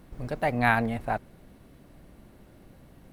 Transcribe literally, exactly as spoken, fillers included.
มันก็แต่งงานไงสัตว์